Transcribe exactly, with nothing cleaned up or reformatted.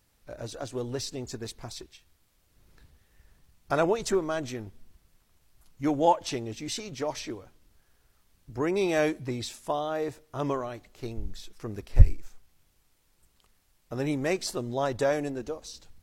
as, as we're listening to this passage. And I want you to imagine you're watching as you see Joshua bringing out these five Amorite kings from the cave. And then he makes them lie down in the dust.